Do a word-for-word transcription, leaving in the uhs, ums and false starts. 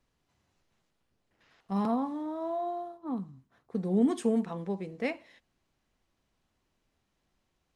아, 그 너무 좋은 방법인데?